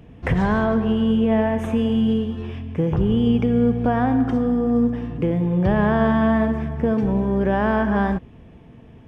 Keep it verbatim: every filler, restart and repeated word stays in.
Kau hiasi kehidupanku dengan kemurahan.